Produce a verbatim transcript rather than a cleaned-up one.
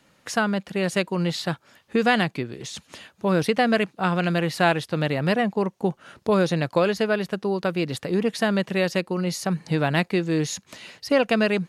metriä sekunnissa, hyvä näkyvyys. Pohjois-Itämeri, Ahvenanmeri, Saaristomeri ja Merenkurkku, pohjoisen ja koillisen välistä tuulta viidestä yhdeksään metriä sekunnissa, hyvä näkyvyys. Selkämeri,